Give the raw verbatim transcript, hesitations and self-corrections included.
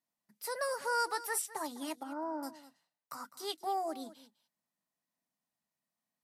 夏の風物詩といえば、かき氷。